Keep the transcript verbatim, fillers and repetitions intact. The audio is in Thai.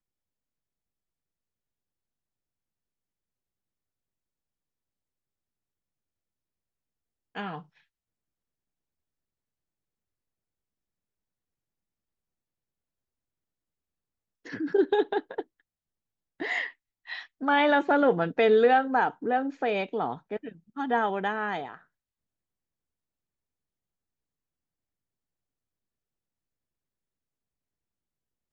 อ้าวไม่แล้วสรุปมันเป็นเรื่องแบบเรื่องเฟกเหรอแกถึงพอเดาได้อ่ะ